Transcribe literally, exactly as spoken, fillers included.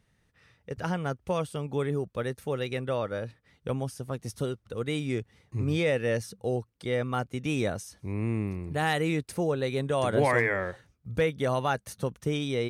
Ett annat par som går ihop, och det är två legendarer. Jag måste faktiskt ta upp det. Och det är ju mm. Mieres och eh, Mati Diaz. Mm. Det här är ju två legendarer som bägge har varit topp tio